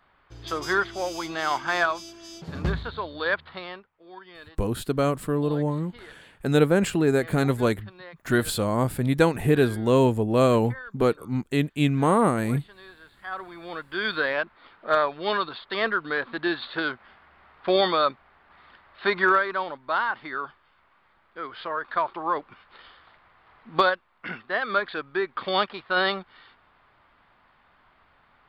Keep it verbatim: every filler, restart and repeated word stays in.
So here's what we now have, and this is a left-hand oriented boast about for a little while, and then eventually that kind of like drifts off, and you don't hit as low of a low. But in in my the question is, is how do we want to do that? Uh, one of the standard methods is to form a figure eight on a bite here. Oh, sorry, caught the rope. But that makes a big clunky thing.